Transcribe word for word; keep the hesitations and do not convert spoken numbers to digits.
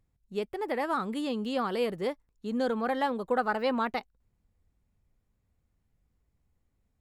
எத்தன தடவ அங்கேயும் இங்கேயும் அலையுறது? இன்னொரு முறைலாம் உங்க கூட வரவே மாட்டேன்.